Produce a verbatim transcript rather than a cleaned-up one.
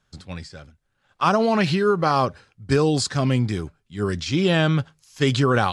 twenty-seven. I don't want to hear about bills coming due. You're a G M. Figure it out.